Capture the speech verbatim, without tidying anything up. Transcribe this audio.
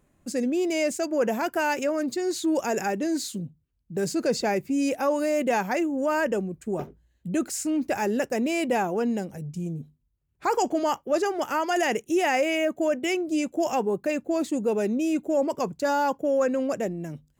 musulmi ne, saboda haka yawancinsu al'adunsu da suka shafi aure da haihuwa da mutuwa duk sun ta'allaka ne da wannan addini. Haka kuma wajen mu'amala da iyaye ko dangi ko abokai ko shugabanni ko maƙwabta ko wani waɗannan.